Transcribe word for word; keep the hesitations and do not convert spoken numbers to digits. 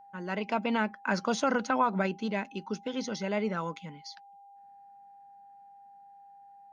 Aldarrikapenak askoz zorrotzagoak baitira ikuspegi sozialari dagokionez.